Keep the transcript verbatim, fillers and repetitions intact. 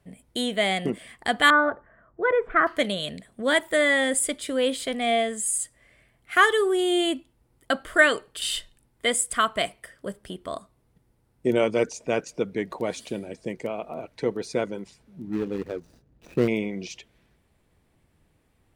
even about what is happening, what the situation is. How do we approach this topic with people? You know, that's that's the big question. I think uh, October seventh really has changed